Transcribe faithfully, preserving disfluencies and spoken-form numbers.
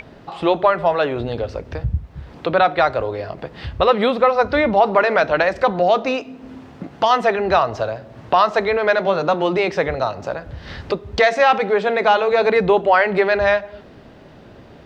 आप slow point formula use नहीं कर सकते, तो फिर आप क्या करोगे यहाँ पे? मतलब यूज कर सकते हो, ये बहुत बड़े मेथड है, इसका बहुत ही पाँच सेकंड का आंसर है, पाँच सेकंड में मैंने बहुत ज़्यादा बोल दिया, एक सेकंड का आंसर है। तो कैसे आप इक्वेशन निकालोगे? अगर ये दो पॉइंट गिवन है